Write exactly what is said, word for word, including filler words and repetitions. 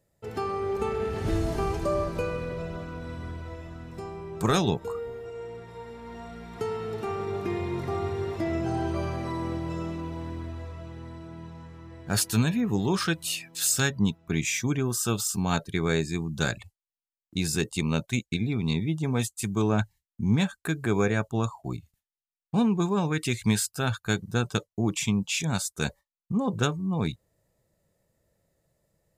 Пролог. Остановив лошадь, всадник прищурился, всматриваясь вдаль. Из-за темноты и ливня видимость была, мягко говоря, плохой. Он бывал в этих местах когда-то очень часто, но давно.